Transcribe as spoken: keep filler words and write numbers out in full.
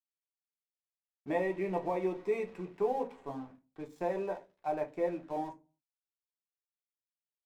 mais d'une royauté tout autre que celle à laquelle pense